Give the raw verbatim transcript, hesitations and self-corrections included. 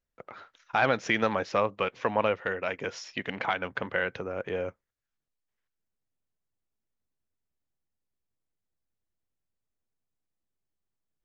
I haven't seen them myself, but from what I've heard, I guess you can kind of compare it to that. Yeah.